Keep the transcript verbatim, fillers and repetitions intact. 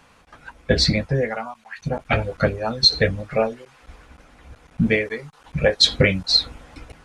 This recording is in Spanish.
El siguiente diagrama muestra a las localidades en un radio de de Red Springs.